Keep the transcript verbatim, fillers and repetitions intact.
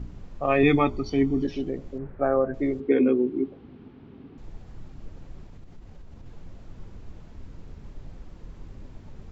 हाँ, ये बात तो सही बोली तूने, एकदम प्रायोरिटी उनकी अलग होगी।